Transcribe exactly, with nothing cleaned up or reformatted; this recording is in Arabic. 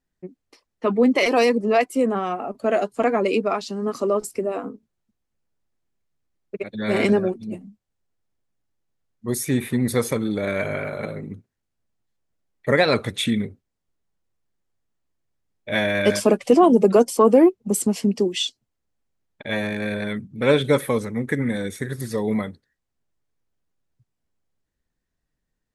طب وانت ايه رأيك دلوقتي؟ انا أقرر اتفرج على ايه بقى، عشان انا خلاص كده بجد زهقانة آه، موت يعني. بصي في مسلسل آه، اتفرج على الباتشينو. آه، اتفرجت له على The Godfather بس ما فهمتوش. آه، بلاش جاد فازر، ممكن سيكريت اوف ذا وومن.